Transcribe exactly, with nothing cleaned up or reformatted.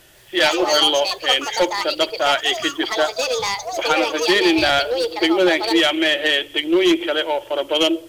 si aan u helno xogta dhabta ah ee ka jirta waxaan rajaynaynaa degmadan kaliya ama degmooyin kale oo fara badan